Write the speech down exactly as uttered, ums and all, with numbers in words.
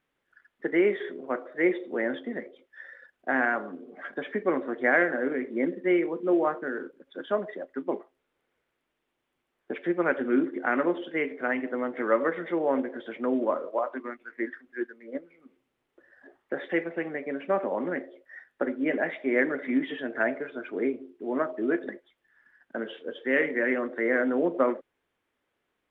Today's what today's Wednesday, like. Um, there's people in Falkirk now again today with no water. It's, it's unacceptable. There's people had to move animals today to try and get them into rivers and so on because there's no water, water going to the fields from through the mains. This type of thing, like, and it's not on, like. But again, S K N refuses and tankers this way. They will not do it, like. And it's it's very, very unfair, and they won't build